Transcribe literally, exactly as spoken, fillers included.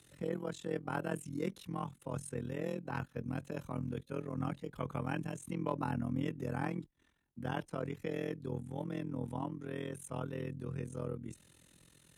خیر باشه. بعد از یک ماه فاصله در خدمت خانم دکتر روناک کاکاوند هستیم با برنامه درنگ در تاریخ دوم نوامبر سال دو هزار و بیست.